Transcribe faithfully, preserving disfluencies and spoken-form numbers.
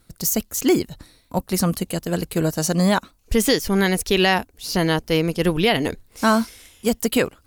ett sexliv och liksom tycker att det är väldigt kul att testa nya. Precis, hon och hennes kille känner att det är mycket roligare nu. Ja, jättekul.